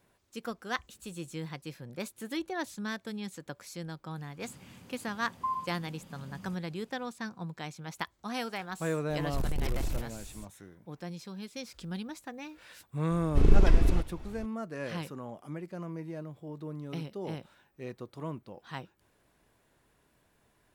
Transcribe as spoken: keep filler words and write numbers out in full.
時刻はしちじじゅうはっぷんです。続いてはスマートニュース特集のコーナーです。今朝はジャーナリストの中村龍太郎さんをお迎えしました。おはようございます。おはようございます。よろしくお願いいたします。します大谷翔平選手決まりましたね。うんなんかねその直前まで、はい、そのアメリカのメディアの報道によると、えええええー、とトロント、はい